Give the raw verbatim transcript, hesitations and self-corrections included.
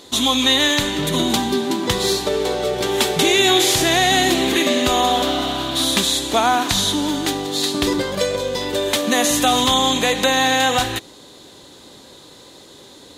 Os momentos guiam sempre nossos passos nesta longa e bela